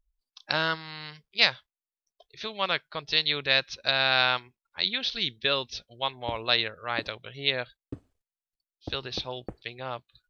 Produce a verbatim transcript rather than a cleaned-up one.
Um, yeah, if you want to continue that, um, I usually build one more layer right over here. Fill this whole thing up.